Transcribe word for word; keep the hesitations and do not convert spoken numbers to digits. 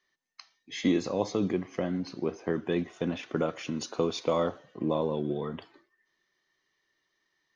She is also good friends with her Big Finish Productions co-star Lalla Ward.